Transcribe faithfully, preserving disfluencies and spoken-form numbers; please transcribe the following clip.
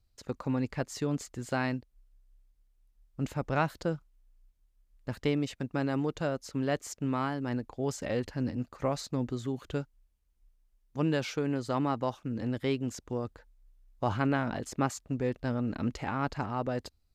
für Kommunikationsdesign und verbrachte, nachdem ich mit meiner Mutter zum letzten Mal meine Großeltern in Krosno besuchte, wunderschöne Sommerwochen in Regensburg, wo Hanna als Maskenbildnerin am Theater arbeitet